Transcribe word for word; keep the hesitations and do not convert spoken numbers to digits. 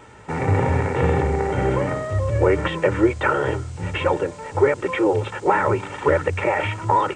Works every time. Sheldon, grab the jewels. Larry, grab the cash. Artie,